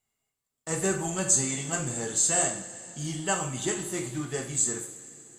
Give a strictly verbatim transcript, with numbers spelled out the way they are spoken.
Adabu azzayri amhersan yella mgal tagduda di zref.